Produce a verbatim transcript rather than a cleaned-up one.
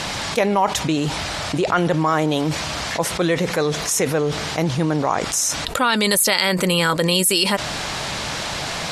cannot be the undermining of political, civil and human rights. Prime Minister Anthony Albanese had